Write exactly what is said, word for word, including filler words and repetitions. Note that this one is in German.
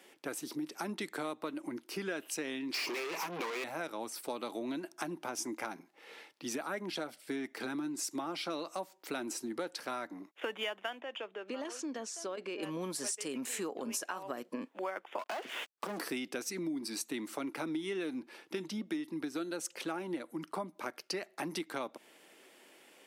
das sich mit Antikörpern und Killerzellen schnell an neue Herausforderungen anpassen kann. Diese Eigenschaft will Clemence Marshall auf Pflanzen übertragen. Wir lassen das Säugeimmunsystem für uns arbeiten. Konkret das Immunsystem von Kamelen, denn die bilden besonders kleine und kompakte Antikörper.